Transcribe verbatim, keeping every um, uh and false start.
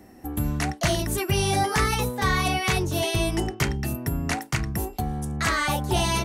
It's a real-life fire engine. I can't